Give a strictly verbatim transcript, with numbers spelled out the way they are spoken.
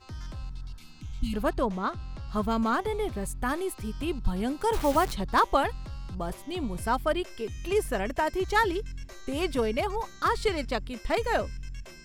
પર્વતોમાં હવામાન અને રસ્તાની સ્થિતિ ભયંકર હોવા છતાં પણ બસની મુસાફરી કેટલી સરળતાથી ચાલી તે જોઈને હું આશ્ચર્યચકિત થઈ ગયો!